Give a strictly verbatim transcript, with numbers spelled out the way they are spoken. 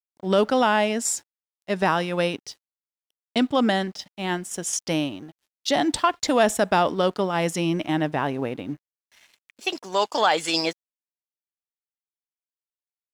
localize, evaluate, implement, and sustain. Jen, talk to us about localizing and evaluating. I think localizing is